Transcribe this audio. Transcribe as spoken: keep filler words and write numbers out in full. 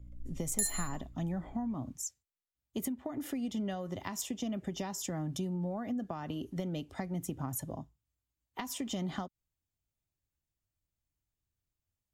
this has had on your hormones. It's important for you to know that estrogen and progesterone do more in the body than make pregnancy possible. Estrogen helps